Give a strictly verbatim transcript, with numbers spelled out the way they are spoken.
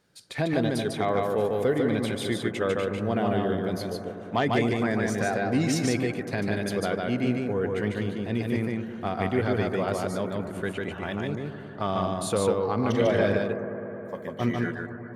ten minutes you're powerful, thirty minutes you're supercharged, and one hour you're invincible. My game plan is to at least make it ten minutes without eating or drinking anything. Uh, I do have a glass of milk in the fridge behind me, um, so I'm going to go ahead. I'm, I'm,